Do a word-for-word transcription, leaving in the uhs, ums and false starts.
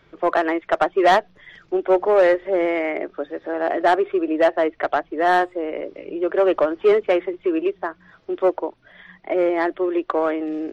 enfoca en la discapacidad, un poco es, eh, pues eso, da visibilidad a la discapacidad eh, y yo creo que conciencia y sensibiliza un poco eh, al público en,